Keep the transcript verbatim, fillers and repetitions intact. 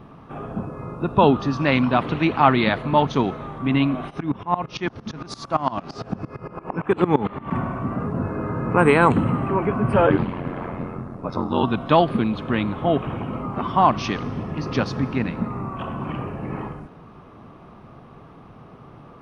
The boat is named after the R A F motto, meaning through hardship to the stars. Look at them all. Bloody hell. Do you want to give the tow? But although the dolphins bring hope, the hardship is just beginning.